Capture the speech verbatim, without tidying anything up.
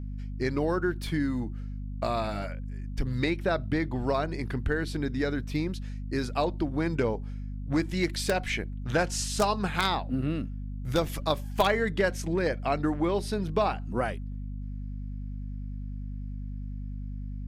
in order to uh, to make that big run in comparison to the other teams is out the window, with the exception that somehow mm-hmm. the a fire gets lit under Wilson's butt. Right.